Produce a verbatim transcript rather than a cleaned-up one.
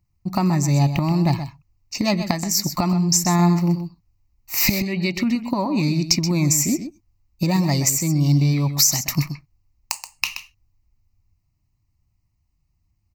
Mukama ze yatonda kirabika zisukka mu musanvu. Feno gye tuliko yeeyitibwa ensi era nga y'esseŋŋendo ey'okusatu.